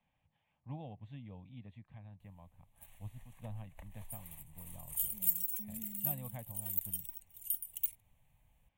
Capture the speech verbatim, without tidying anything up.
如果我不是有意的去看他的健保卡，我是不知道他已经在上午领过药的。嗯嗯、那你会开同样一份